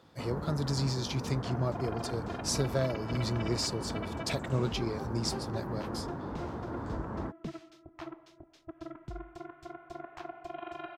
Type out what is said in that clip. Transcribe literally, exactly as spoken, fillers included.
What kinds of diseases do you think you might be able to surveil using this sort of technology and these sorts of networks?